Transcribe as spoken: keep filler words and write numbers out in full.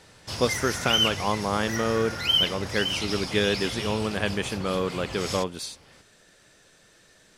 Plus first time like online mode, like all the characters were really good. It was the only one that had mission mode. Like there was all just